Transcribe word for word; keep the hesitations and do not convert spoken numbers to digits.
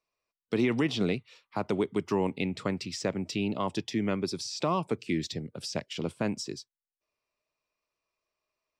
But he originally had the whip withdrawn in twenty seventeen after two members of staff accused him of sexual offences.